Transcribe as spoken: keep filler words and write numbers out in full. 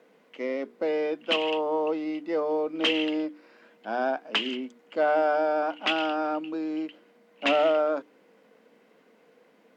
que pedo idione aika ami